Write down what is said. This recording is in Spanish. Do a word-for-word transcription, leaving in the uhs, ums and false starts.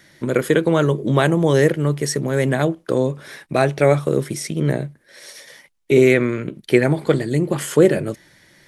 Me refiero como a lo humano moderno que se mueve en auto, va al trabajo de oficina. Em, quedamos con la lengua afuera, ¿no?